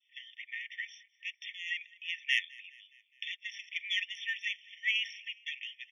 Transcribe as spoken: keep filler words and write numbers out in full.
quality mattress, and time is now. Business has given our listeners a free sleep bundle with